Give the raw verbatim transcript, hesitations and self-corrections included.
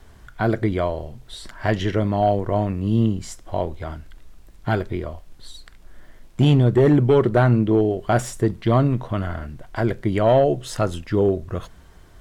الغیاث، هجر ما را نیست پایان. الغیاث، دین و دل بردند و قصد جان کنند. الغیاث، از جور